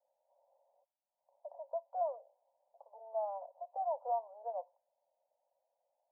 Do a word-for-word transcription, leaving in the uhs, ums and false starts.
혹시 조금 그 뭔가 실제로 그런 문제는 없